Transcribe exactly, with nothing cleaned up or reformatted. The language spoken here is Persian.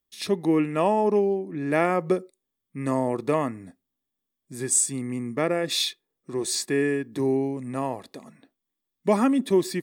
چو گلنار و لب ناردان، ز سیمین برش رسته دو ناردان. با همین توصیف